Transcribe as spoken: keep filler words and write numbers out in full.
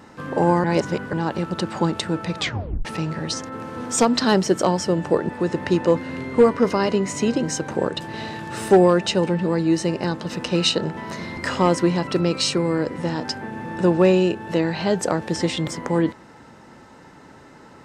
or if they're not able to point to a picture with their fingers. Sometimes it's also important with the people who are providing seating support for children who are using amplification, because we have to make sure that the way their heads are positioned supported